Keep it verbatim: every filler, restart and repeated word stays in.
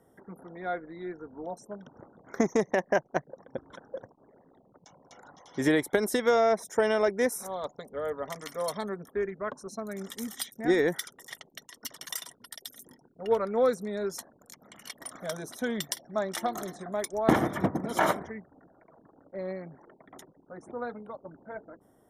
For me over the years, I've lost them. Is it expensive, a strainer like this? Oh, I think they're over a hundred dollars, one hundred thirty bucks or something each. Now. Yeah. And what annoys me is, you know, there's two main companies who make wire machines in this country, and they still haven't got them perfect.